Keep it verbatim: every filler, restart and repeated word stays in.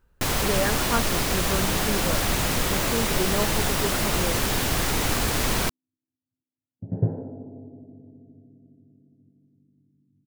The unconscious reverted fever. There seemed to be no hope of recovery.